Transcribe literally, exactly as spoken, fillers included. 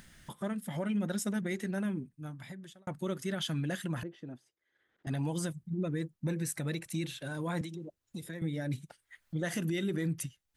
مؤخرا في حوار المدرسه ده بقيت ان انا ما بحبش العب كوره كتير عشان من الاخر ما احرجش نفسي. انا مؤاخذه في الكلمه، بقيت بلبس كباري كتير، آه، واحد يجي يوقفني، فاهم يعني؟ من الاخر بيقل بقيمتي.